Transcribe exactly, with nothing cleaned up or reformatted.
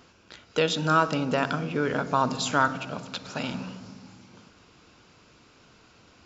There's nothing that unusual about the structure of the plane.